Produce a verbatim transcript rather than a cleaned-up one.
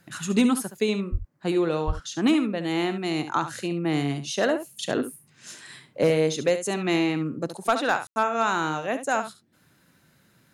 חשודים נוספים היו לאורך השנים, ביניהם האחים שלף, שלף, שבעצם בתקופה של לאחר הרצח,